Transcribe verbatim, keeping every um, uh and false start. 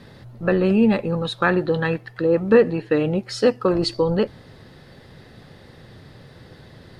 Ballerina in uno squallido night club di Phoenix, corrisponde